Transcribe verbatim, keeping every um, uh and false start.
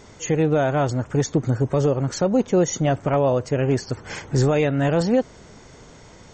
Череда разных преступных и позорных событий осенью от провала террористов из военной разведки.